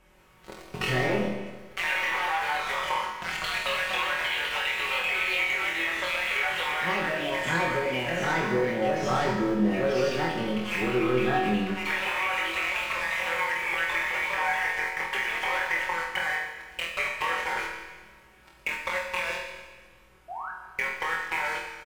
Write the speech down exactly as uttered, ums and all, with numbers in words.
Okay. My goodness, my goodness, my goodness, my goodness. What does that mean? What does that mean?